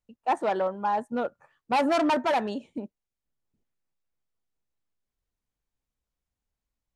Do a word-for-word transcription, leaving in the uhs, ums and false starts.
casualón, más, no, más normal para mí.